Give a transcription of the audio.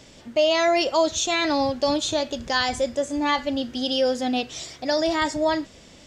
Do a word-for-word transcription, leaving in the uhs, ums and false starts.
Bay Area channel. Don't check it, guys. It doesn't have any videos on it. It only has one